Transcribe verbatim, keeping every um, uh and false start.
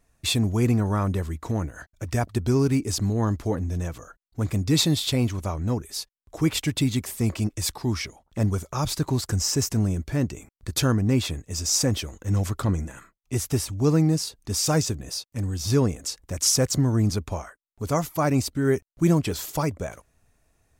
waiting around every corner, adaptability is more important than ever. When conditions change without notice, quick strategic thinking is crucial. And with obstacles consistently impending, determination is essential in overcoming them. It's this willingness, decisiveness, and resilience that sets Marines apart. With our fighting spirit, we don't just fight battles.